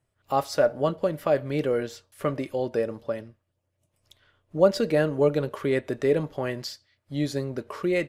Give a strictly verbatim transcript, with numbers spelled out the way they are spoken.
offset one point five meters from the old datum plane. Once again, we're going to create the datum points using the create